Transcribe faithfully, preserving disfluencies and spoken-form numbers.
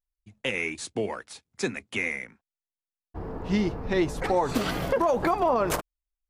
E A Sports. It's in the game. E A Sports. Bro, come on!